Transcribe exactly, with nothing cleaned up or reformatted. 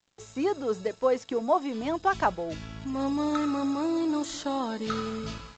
depois que o movimento acabou. Mamãe, mamãe, não chore.